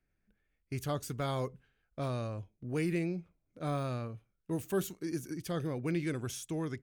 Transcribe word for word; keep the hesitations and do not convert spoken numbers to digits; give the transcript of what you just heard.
He talks about uh, waiting. Uh, well, first, he's talking about when are you going to restore the